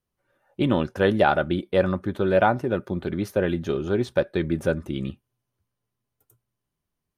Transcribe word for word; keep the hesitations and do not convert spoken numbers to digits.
Inoltre gli arabi erano più tolleranti dal punto di vista religioso rispetto ai bizantini.